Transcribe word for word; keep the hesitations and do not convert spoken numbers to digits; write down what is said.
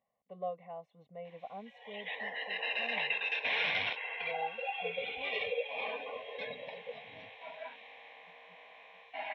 The log house was made of unsquared penciled panels, walls, and a floor.